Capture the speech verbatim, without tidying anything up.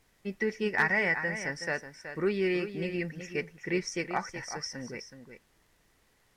Мэдүүлгийг араа ядан сонсоод Брюерийг нэг юм хэлэхэд Гривсийг огт асуусангүй.